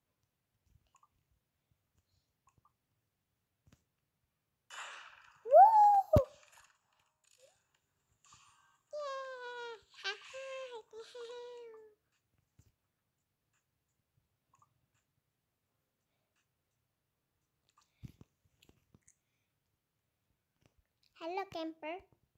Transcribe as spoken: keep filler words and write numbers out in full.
Halo camper,